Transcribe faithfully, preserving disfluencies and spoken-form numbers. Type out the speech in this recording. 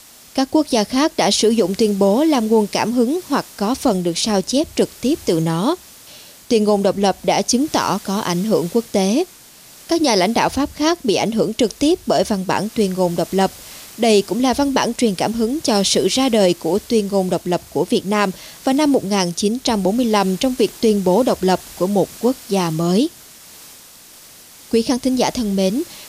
Các quốc gia khác đã sử dụng tuyên bố làm nguồn cảm hứng hoặc có phần được sao chép trực tiếp từ nó. Tuyên ngôn độc lập đã chứng tỏ có ảnh hưởng quốc tế. Các nhà lãnh đạo Pháp khác bị ảnh hưởng trực tiếp bởi văn bản tuyên ngôn độc lập. Đây cũng là văn bản truyền cảm hứng cho sự ra đời của tuyên ngôn độc lập của Việt Nam vào năm một nghìn chín trăm bốn mươi lăm trong việc tuyên bố độc lập của một quốc gia mới. Quý khán thính giả thân mến,